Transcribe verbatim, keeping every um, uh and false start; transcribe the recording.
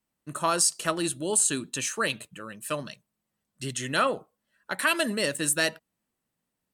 and caused Kelly's wool suit to shrink during filming. Did you know? A common myth is that